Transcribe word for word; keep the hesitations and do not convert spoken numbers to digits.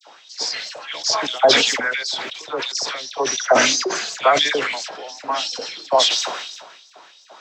sociedade tivesse toda a atenção em todo o caminho, da mesma forma, nós